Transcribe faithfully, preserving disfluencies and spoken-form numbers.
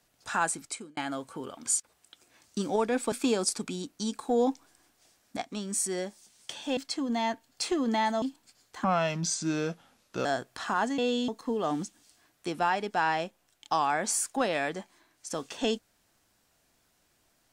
positive two nanocoulombs. In order for fields to be equal, that means uh, K two, nan two nano times the, the positive coulombs divided by R squared. So K